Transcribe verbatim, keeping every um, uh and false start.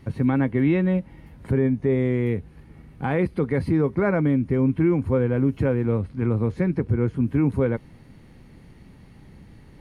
la semana que viene, frente a esto que ha sido claramente un triunfo de la lucha de los, de los docentes, pero es un triunfo de la